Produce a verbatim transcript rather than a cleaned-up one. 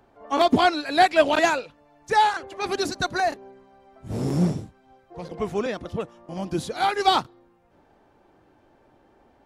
On va prendre l'aigle royal. Tiens, tu peux venir s'il te plaît. Parce qu'on peut voler, hein, pas de problème. On monte dessus. Allez, on y va.